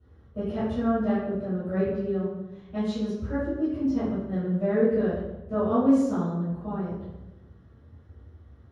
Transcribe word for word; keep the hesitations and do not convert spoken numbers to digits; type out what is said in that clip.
They kept her on deck with them a great deal, and she was perfectly content with them and very good, though always solemn and quiet.